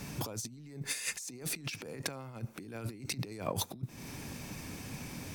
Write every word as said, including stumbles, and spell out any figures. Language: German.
Brasilien. Sehr viel später hat Bela Reti, der ja auch gut